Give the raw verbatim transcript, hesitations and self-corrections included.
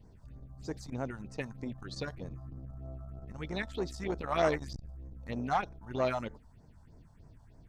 sixteen ten feet per second. And we can actually see with our eyes and not rely on a